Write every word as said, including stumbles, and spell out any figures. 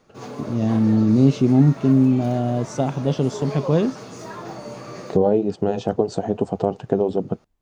يعني ماشي، ممكن آه، الساعة حداشر الصبح كويس. كويس، ماشي، هكون صحيت وفطرت كده وظبطت